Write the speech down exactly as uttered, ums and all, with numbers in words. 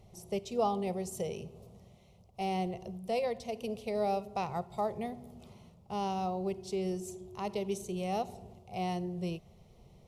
that you all never see. And they are taken care of by our partner, uh, which is I W C F, and the